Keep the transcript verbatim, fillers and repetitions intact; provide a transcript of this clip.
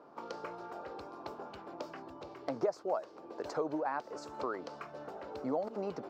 And guess what? The Tobu app is free. You only need to